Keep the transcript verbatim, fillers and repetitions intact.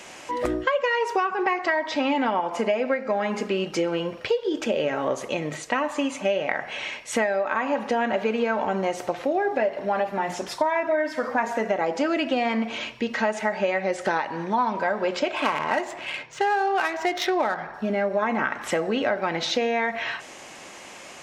Hi guys, welcome back to our channel. Today we're going to be doing pigtails in Stassi's hair. So I have done a video on this before, but one of my subscribers requested that I do it again because her hair has gotten longer, which it has. So I said, sure, you know, why not? So we are going to share